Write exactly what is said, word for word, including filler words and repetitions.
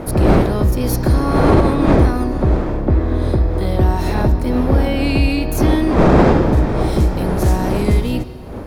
Scared of this calm down that I have been waiting.